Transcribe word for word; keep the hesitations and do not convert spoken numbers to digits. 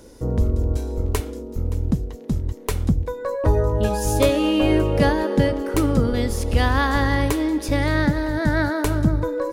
You say you've got the coolest guy in town.